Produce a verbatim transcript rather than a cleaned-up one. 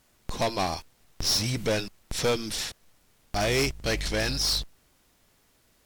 Komma sieben fünf bei Frequenz